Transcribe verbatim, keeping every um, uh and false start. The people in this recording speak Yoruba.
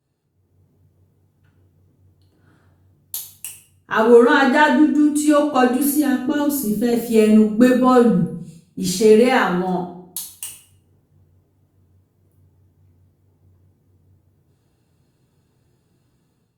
Àwòrán ajá dúdú tí ó kọjú sí apá òsì fẹ́ fi ẹnu gbé bọ́ọ̀lù ìṣeré àwọn.